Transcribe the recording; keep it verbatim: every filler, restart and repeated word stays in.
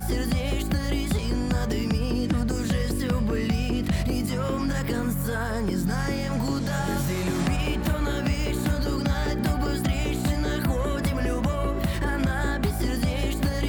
Сердечная резина дымит, в душе все болит. Идем до конца, не знаем куда. Если любить, то навечно, то гнать, то по встрече находим любовь. Она бессердечная